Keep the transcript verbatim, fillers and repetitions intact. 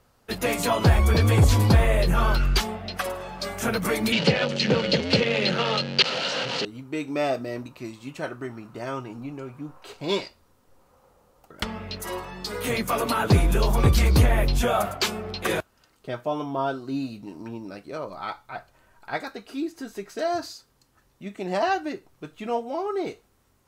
The days y'all lack, but it makes you mad, huh? Trying to bring me down, but you know you can't, huh? You big mad, man, because you try to bring me down and you know you can't. Can't follow my lead, little homie can't catch up. Yeah. Can't follow my lead. I mean, like, yo, I, I, I got the keys to success. You can have it, but you don't want it.